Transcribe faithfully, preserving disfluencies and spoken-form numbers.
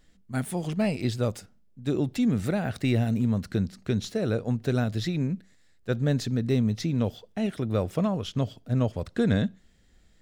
Maar volgens mij is dat de ultieme vraag die je aan iemand kunt, kunt stellen om te laten zien dat mensen met dementie nog eigenlijk wel van alles nog en nog wat kunnen.